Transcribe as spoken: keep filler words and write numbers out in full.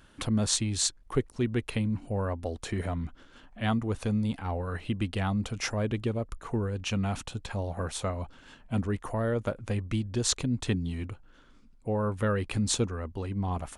Intimacies quickly became horrible to him, and within the hour he began to try to get up courage enough to tell her so, and require that they be discontinued, or very considerably modified.